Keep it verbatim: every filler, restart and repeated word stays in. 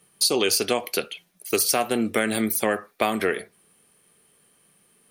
The parcel is adopted, the southern Burnhamthorpe boundary.